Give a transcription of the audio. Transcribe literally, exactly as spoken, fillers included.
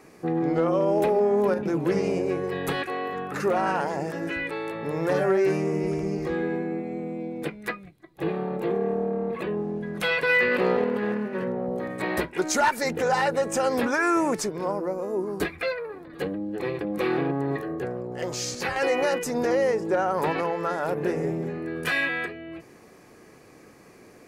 No, and the wind cried, Mary. The traffic light that turn blue tomorrow, and shining emptiness down on my bed.